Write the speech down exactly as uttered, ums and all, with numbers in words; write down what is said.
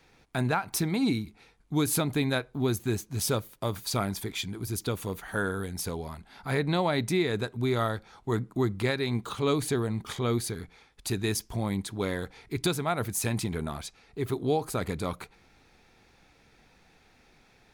And that to me was something that was the, the stuff of science fiction. It was the stuff of Her and so on. I had no idea that we are we're, we're getting closer and closer to this point where it doesn't matter if it's sentient or not. If it walks like a duck,